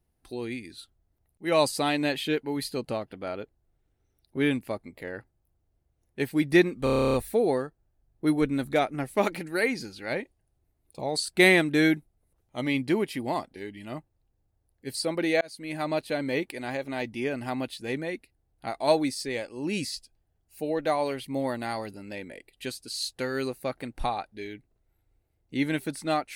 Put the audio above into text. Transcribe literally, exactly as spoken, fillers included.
employees. We all signed that shit, but we still talked about it. We didn't fucking care. If we didn't before, we wouldn't have gotten our fucking raises, right? It's all scam, dude. I mean, do what you want, dude, you know? If somebody asks me how much I make and I have an idea on how much they make, I always say at least four dollars more an hour than they make. Just to stir the fucking pot, dude. Even if it's not